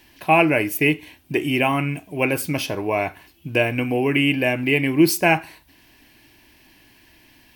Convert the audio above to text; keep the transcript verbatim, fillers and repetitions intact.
کال راهیسې د ایران ولسمشر و. د نوموړي له مړینې وروسته